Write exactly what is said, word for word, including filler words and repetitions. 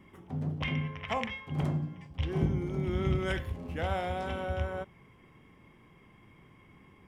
Hamdülekçe